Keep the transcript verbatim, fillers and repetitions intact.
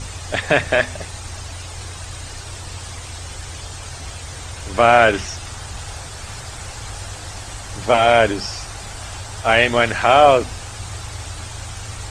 Vários. Vários. A Amy Winehouse.